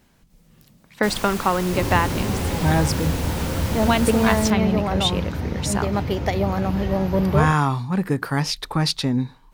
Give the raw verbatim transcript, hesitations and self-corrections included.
First phone call when you get bad news. My husband. When's the last time you negotiated for yourself? Wow, what a good question.